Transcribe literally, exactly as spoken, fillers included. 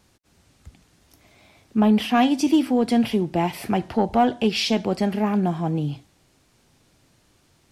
Mae'n rhaid iddi fod yn rhywbeth mae pobl eisiau bod yn rhan ohoni.